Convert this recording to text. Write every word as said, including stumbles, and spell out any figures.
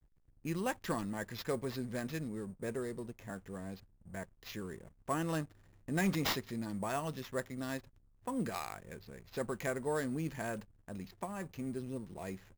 electron microscope was invented, and we were better able to characterize bacteria. Finally, in nineteen sixty-nine, biologists recognized fungi as a separate category, and we've had at least five kingdoms of life